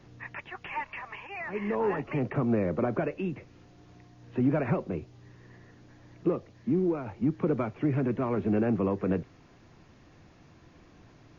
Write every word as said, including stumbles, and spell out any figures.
But you can't come here. I know I, I can't come there, but I've got to eat. So you got to help me. Look, you uh, you put about three hundred dollars in an envelope and a...